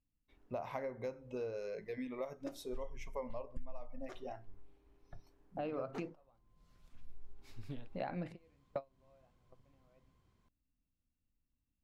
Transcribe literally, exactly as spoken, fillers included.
لا حاجة بجد جميلة، الواحد نفسه يروح يشوفها من أرض الملعب هناك يعني. ايوه بجد. اكيد طبعا. يا عم خير ان شاء الله، يعني ربنا يوعدنا.